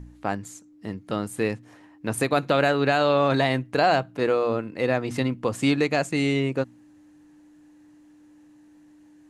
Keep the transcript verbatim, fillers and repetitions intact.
fans. Entonces, no sé cuánto habrá durado las entradas, pero era misión imposible casi.